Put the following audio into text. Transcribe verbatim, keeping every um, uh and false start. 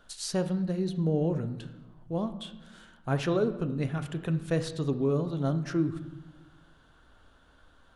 Seven days more, and what? I shall openly have to confess to the world an untruth.